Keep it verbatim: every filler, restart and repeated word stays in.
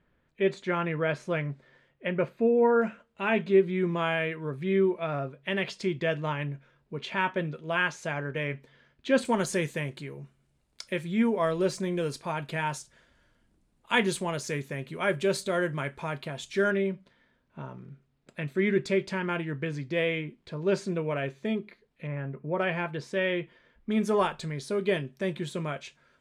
It's Johnny Wrestling, and before I give you my review of N X T Deadline, which happened last Saturday, just want to say thank you. If you are listening to this podcast, I just want to say thank you. I've just started my podcast journey, um, and for you to take time out of your busy day to listen to what I think and what I have to say means a lot to me. So again, thank you so much.